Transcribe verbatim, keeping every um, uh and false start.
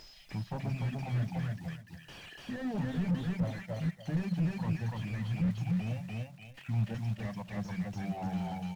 Eu só gostaria de comentar. E aí eu vi, cara, teve um projeto de lei muito bom que um deputado apresentou